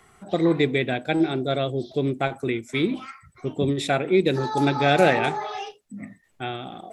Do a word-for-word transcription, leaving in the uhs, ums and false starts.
perlu dibedakan antara hukum taklifi, hukum syar'i, dan hukum negara ya.